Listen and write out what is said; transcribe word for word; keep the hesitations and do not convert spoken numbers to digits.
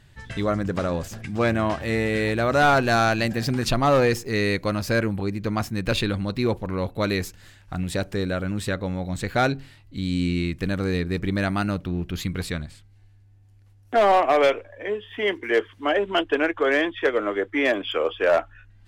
Igualmente para vos. Bueno, eh, la verdad, la, la intención del llamado es eh, conocer un poquitito más en detalle los motivos por los cuales anunciaste la renuncia como concejal y tener de, de primera mano tu, tus impresiones. No, a ver, es simple, es mantener coherencia con lo que pienso. O sea,